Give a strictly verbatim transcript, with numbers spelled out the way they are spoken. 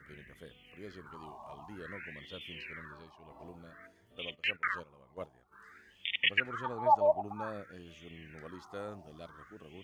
primer cafè. Però hi ha gent que diu, el dia no ha començat fins que no em llegeixo la columna de Baltasar Porcel a La Vanguardia. Baltasar Porcel, a més de la columna, és un novel·lista de llarg recorregut,